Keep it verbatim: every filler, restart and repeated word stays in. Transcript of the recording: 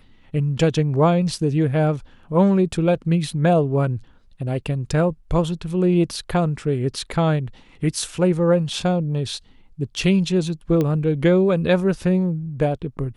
In judging wines that you have only to let me smell one, and I can tell positively its country, its kind, its flavor and soundness, the changes it will undergo, and everything that a